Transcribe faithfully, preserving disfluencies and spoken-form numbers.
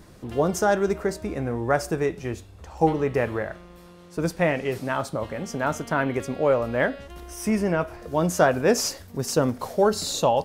One side really crispy and the rest of it just totally dead rare. So this pan is now smoking, so now's the time to get some oil in there. Season up one side of this with some coarse salt.